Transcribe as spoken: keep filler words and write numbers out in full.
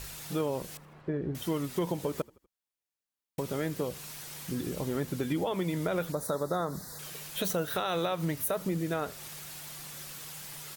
No, il suo, il suo comportamento, ovviamente degli uomini, Melech Basar Vadam, שסרחה עליו מקצת מדינה,